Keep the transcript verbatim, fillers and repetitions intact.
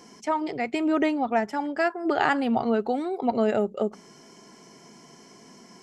Trong những cái team building hoặc là trong các bữa ăn thì mọi người cũng mọi người ở ở